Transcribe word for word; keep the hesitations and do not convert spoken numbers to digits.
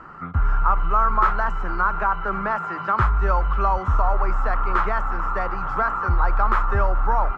I've learned my lesson, I got the message. I'm still close, always second guessing, steady dressing like I'm still broke.